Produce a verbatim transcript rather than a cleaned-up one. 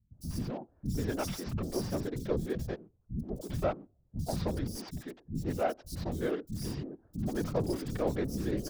Mais le narcisse comme d'ancien électeur du F N. Beaucoup de femmes. Ensemble, ils discutent, débattent, s'engueulent, signent, font des travaux jusqu'à organiser